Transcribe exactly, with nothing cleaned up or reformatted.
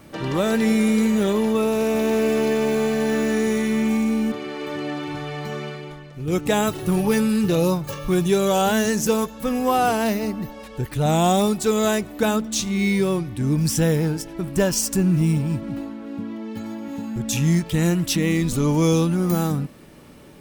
Running away. Look out the window with your eyes open wide. The clouds are like grouchy old doomsayers of destiny, but you can change the world around.